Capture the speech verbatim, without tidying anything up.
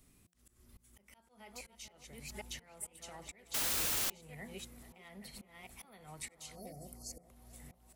The couple had two children, Charles H. Aldrich Junior and Helen Aldrich.